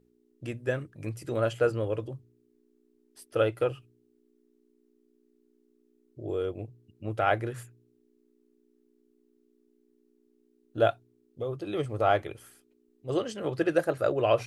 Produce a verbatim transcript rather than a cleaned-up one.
جدا، جنسيته ملهاش لازمة برضه. سترايكر ومتعجرف. لا، باوتيلي مش متعجرف. ما اظنش ان باوتيلي دخل في اول عشرة